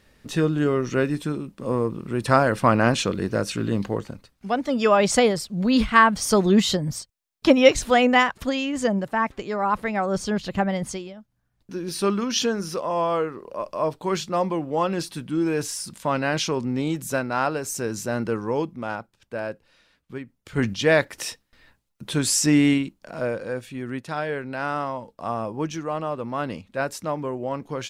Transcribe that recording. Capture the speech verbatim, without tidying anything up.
Until you're ready to uh, retire financially. That's really important. One thing you always say is, we have solutions. Can you explain that, please, and the fact that you're offering our listeners to come in and see you? The solutions are, of course, number one is to do this financial needs analysis and the roadmap that we project to see uh, if you retire now, uh, would you run out of money? That's number one question.